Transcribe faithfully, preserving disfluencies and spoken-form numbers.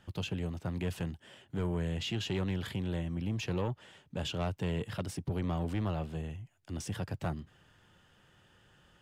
אותו של יונתן גפן, והוא שיר שיוני הלחין למילים שלו, בהשראת אחד הסיפורים האהובים עליו, הנסיך הקטן.